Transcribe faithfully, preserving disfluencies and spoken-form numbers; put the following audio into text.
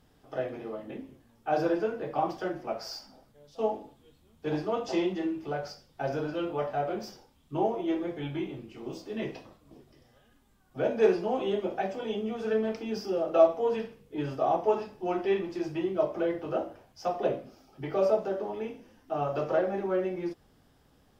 primary winding. As a result, a constant flux. So there is no change in flux. As a result, what happens? No E M F will be induced in it. When there is no E M F, actually induced E M F is uh, the opposite is the opposite voltage which is being applied to the supply. Because of that only uh, the primary winding is